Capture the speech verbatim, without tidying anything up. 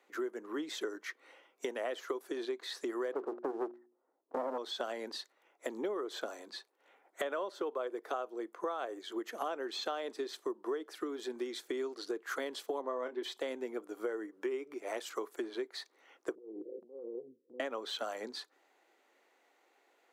driven research in astrophysics, theoretical physics, nanoscience, and neuroscience, and also by the Kavli Prize, which honors scientists for breakthroughs in these fields that transform our understanding of the very big, astrophysics, the nanoscience,